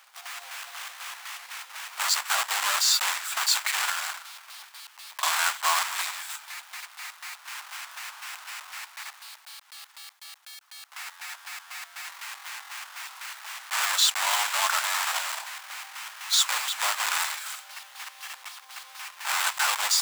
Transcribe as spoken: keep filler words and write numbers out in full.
was a pebble less safe and secure on that broad reef. When a small water animal swims by the reef, and the pebble